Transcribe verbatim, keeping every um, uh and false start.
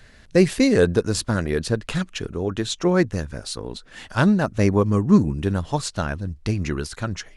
They feared that the Spaniards had captured or destroyed their vessels, and that they were marooned in a hostile and dangerous country.